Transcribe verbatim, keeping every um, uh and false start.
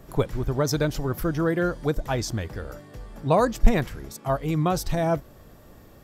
Equipped with a residential refrigerator with ice maker. Large pantries are a must-have